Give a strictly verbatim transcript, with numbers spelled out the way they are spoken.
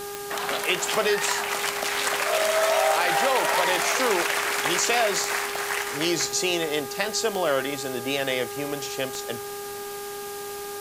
It's, but it's, I joke, but it's true. He says he's seen intense similarities in the D N A of humans, chimps, and